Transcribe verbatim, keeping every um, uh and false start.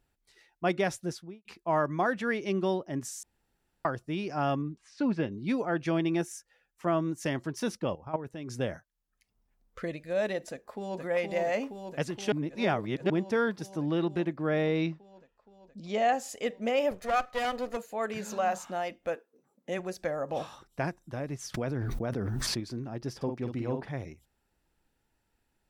My guests this week are Marjorie Ingle and Carthy. Um, Susan, you are joining us from San Francisco. How are things there? Pretty good. It's a cool the gray cool, day. Cool, As it cool, should. Yeah, cool, winter, cool, just a little cool, bit of gray. Cool, cool, yes, it may have dropped down to the forties last night, but it was bearable. That That is weather, weather, Susan. I just hope, hope you'll, you'll be okay.